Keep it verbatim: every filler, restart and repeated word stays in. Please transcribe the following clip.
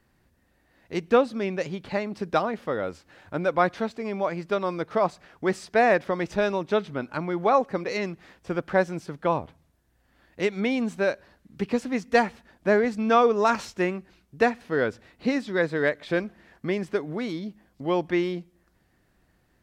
It does mean that he came to die for us, and that by trusting in what he's done on the cross, we're spared from eternal judgment, and we're welcomed in to the presence of God. It means that because of his death, there is no lasting death for us. His resurrection means that we will be